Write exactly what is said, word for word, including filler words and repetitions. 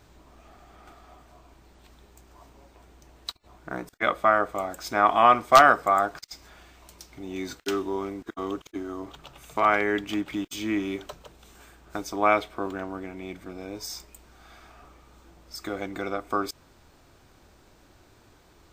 Alright, so we got Firefox. Now on Firefox, you can use Google and go to FireGPG. That's the last program we're going to need for this. Let's go ahead and go to that first.